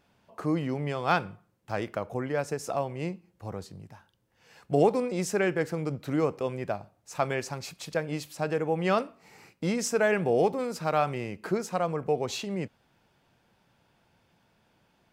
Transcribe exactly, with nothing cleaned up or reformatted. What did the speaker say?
그 유명한 다윗과 골리앗의 싸움이 벌어집니다. 모든 이스라엘 백성들은 두려워 떱니다. 사무엘상 십칠 장 이십사 절에 보면 이스라엘 모든 사람이 그 사람을 보고 심히